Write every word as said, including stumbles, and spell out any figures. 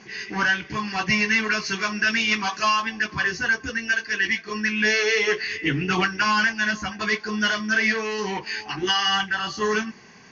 ഒരൽപ്പം മദീനയുടെ സുഗന്ധം ഈ മഖാമിന്റെ പരിസരത്ത് നിങ്ങൾക്ക് ലഭിക്കുന്നില്ലേ? എന്തുകൊണ്ടാണ് അങ്ങനെ സംഭവിക്കുന്നതെന്നറിയോ? അല്ലാഹുവിന്റെ റസൂലും